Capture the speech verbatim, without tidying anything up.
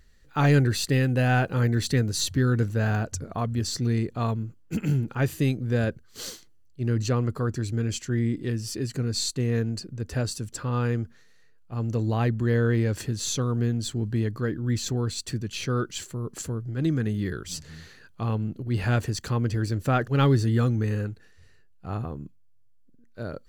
I understand that. I understand the spirit of that, obviously. Um, I think that, you know, John MacArthur's ministry is is going to stand the test of time. Um, the library of his sermons will be a great resource to the church for, for many, many years. Mm-hmm. Um, we have his commentaries. In fact, when I was a young man, um, uh,